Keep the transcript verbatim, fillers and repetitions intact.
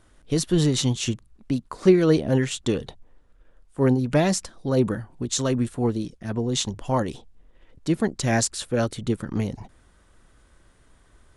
his position should be clearly understood. For in the vast labor which lay before the abolition party, different tasks fell to different men.